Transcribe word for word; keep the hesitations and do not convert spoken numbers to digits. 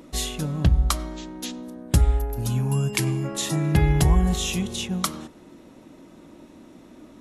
秀，你我都沉默了许久。